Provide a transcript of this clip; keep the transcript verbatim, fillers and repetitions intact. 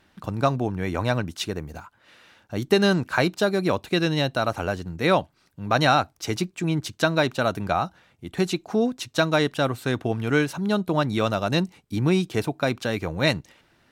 건강보험료에 영향을 미치게 됩니다. 이때는 가입 자격이 어떻게 되느냐에 따라 달라지는데요. 만약 재직 중인 직장가입자라든가 퇴직 후 직장가입자로서의 보험료를 삼 년 동안 이어나가는 임의 계속가입자의 경우엔